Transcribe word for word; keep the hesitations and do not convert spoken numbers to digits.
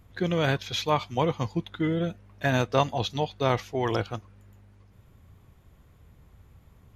Kunnen we het verslag morgen goedkeuren en het dan alsnog daar voorleggen?